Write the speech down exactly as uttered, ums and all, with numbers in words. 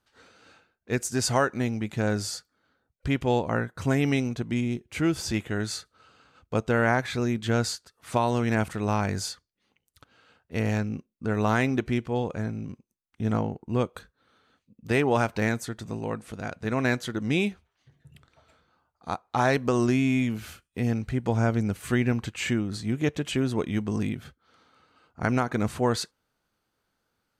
It's disheartening because people are claiming to be truth seekers, but they're actually just following after lies. And they're lying to people, and, you know, look, they will have to answer to the Lord for that. They don't answer to me. I, I believe in people having the freedom to choose. You get to choose what you believe. I'm not going to force